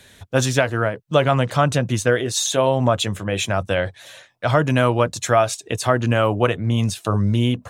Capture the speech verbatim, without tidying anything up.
That's exactly right. Like on the content piece, there is so much information out there. It's hard to know what to trust. It's hard to know what it means for me